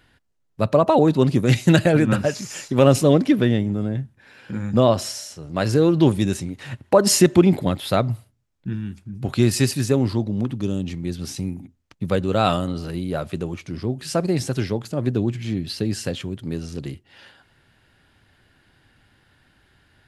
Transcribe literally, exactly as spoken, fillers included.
Vai pra lá pra oito o ano que vem, na realidade. E vai Nossa. lançar o ano que vem ainda, né? É. Nossa, mas eu duvido, assim. Pode ser por enquanto, sabe? Uhum. Porque se eles fizerem um jogo muito grande mesmo, assim, e vai durar anos aí, a vida útil do jogo, você sabe que tem certos jogos que tem uma vida útil de seis, sete, oito meses ali.